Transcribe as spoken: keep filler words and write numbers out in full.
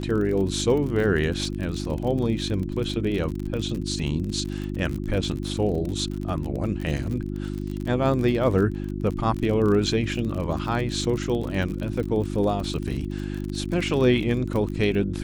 materials so various as the homely simplicity of peasant scenes and peasant souls on the one hand, and on the other, the popularization of a high social and ethical philosophy, specially inculcated